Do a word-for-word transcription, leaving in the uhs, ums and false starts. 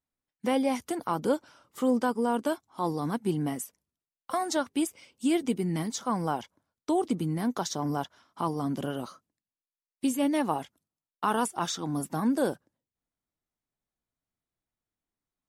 Vəliəhdin adı fırıldaqlarda hallana bilməz. Ancaq biz yer dibindən çıxanlar, dor dibindən qaçanlar hallandırırıq. Bizə nə var? Araz aşığımızdandır.